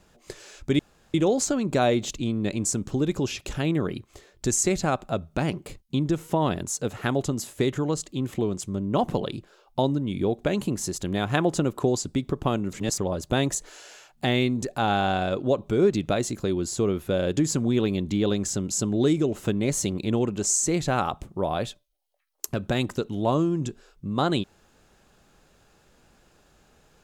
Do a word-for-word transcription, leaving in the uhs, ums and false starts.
But he'd also engaged in, in some political chicanery to set up a bank in defiance of Hamilton's Federalist-influenced monopoly on the New York banking system. Now, Hamilton, of course, a big proponent of nationalized banks, and uh, what Burr did basically was sort of uh, do some wheeling and dealing, some some legal finessing in order to set up, right, a bank that loaned money